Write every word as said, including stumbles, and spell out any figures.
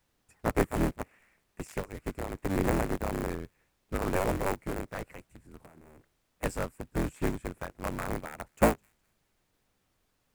Okay, fordi det er sjovt, jeg kan gøre det. Det minder mig lidt om, øh, når du laver en lovgivning, der ikke rigtig vedrører nogen. Altså forbyde cirkuselefanten, hvor mange var der? To.